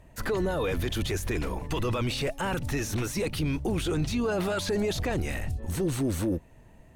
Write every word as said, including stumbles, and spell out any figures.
Doskonałe wyczucie stylu. Podoba mi się artyzm, z jakim urządziła wasze mieszkanie. www.